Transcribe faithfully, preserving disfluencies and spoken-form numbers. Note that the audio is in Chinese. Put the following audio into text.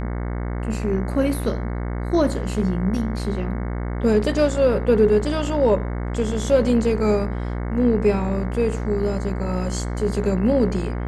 就是亏损或者是盈利，是这样。对，这就是对对对，这就是我就是设定这个目标最初的这个这这个目的。